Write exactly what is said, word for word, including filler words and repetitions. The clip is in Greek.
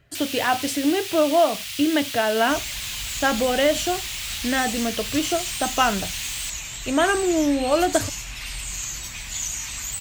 στο ότι από τη στιγμή που εγώ είμαι καλά θα μπορέσω να αντιμετωπίσω τα πάντα. Η μάνα μου όλα τα χρόνια